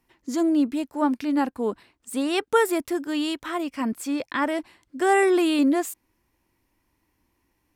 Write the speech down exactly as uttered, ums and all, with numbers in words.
जोंनि भेकुवाम क्लिनारखौ जेबो जेथो गैयै फारिखान्थि आरो गोरलैयैनो